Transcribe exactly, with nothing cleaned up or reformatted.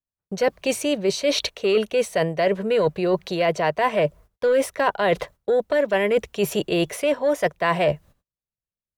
जब किसी विशिष्ट खेल के संदर्भ में उपयोग किया जाता है, तो इसका अर्थ ऊपर वर्णित किसी एक से हो सकता है।